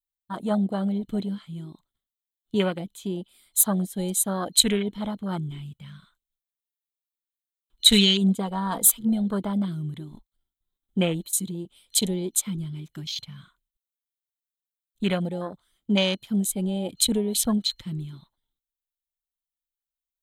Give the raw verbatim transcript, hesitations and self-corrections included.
영광을 보려 하여 이와 같이 성소에서 주를 바라보았나이다. 주의 인자가 생명보다 나음으로 내 입술이 주를 찬양할 것이라. 이러므로 내 평생에 주를 송축하며